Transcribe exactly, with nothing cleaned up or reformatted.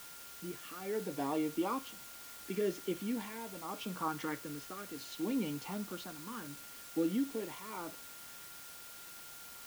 the higher the value of the option. Because if you have an option contract and the stock is swinging ten percent a month, well, you could have